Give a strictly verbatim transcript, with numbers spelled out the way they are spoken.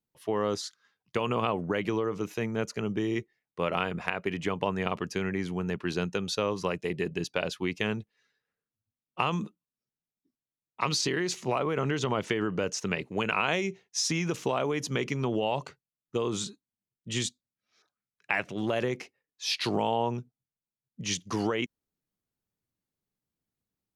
for us. Don't know how regular of a thing that's going to be, but I am happy to jump on the opportunities when they present themselves like they did this past weekend. I'm I'm serious. Flyweight unders are my favorite bets to make. When I see the flyweights making the walk, those just athletic, strong, just great